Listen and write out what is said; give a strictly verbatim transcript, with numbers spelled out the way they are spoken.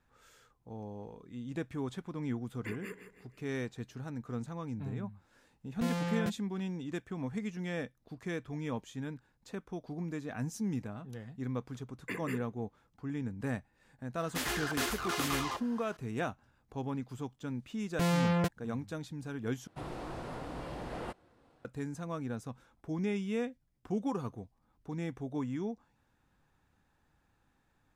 어, 이, 이 대표 체포동의 요구서를 국회에 제출한 그런 상황인데요. 음. 현재 국회의원 신분인 이 대표 뭐 회기 중에 국회 동의 없이는 체포 구금되지 않습니다. 네. 이른바 불체포 특권이라고 불리는데 따라서 국회에서 이 체포 동의안이 통과돼야 법원이 구속 전 피의자 신문, 그러니까 영장 심사를 열 수 된 상황이라서 본회의에 보고를 하고 본회의 보고 이후